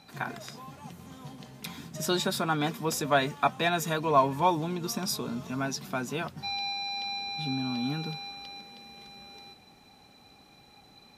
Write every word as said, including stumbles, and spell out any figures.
casas. Sensor de estacionamento, você vai apenas regular o volume do sensor, não tem mais o que fazer, ó. Diminuindo.